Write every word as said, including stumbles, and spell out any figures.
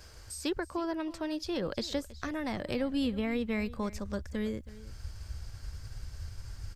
super cool that I'm twenty-two. It's just, I don't know, it'll be very, very cool to look through